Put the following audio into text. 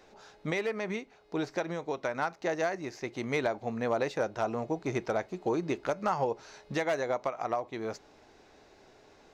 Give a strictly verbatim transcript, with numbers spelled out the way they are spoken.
मेले में भी पुलिसकर्मियों को तैनात किया जाए जिससे कि मेला घूमने वाले श्रद्धालुओं को किसी तरह की कोई दिक्कत ना हो। जगह जगह पर अलाव की व्यवस्था